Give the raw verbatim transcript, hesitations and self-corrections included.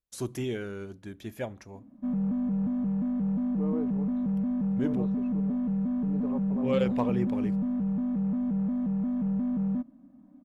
sauter euh, de pied ferme, tu vois. Ouais, ouais, je vois. Mais Ouais, non, bon, c'est chaud, là. Vaut mieux de reprendre la ouais, voiture. parler, parler.